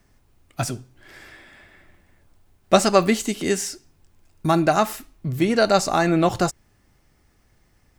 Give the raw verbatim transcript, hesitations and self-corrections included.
Also, was aber wichtig ist, man darf weder das eine noch das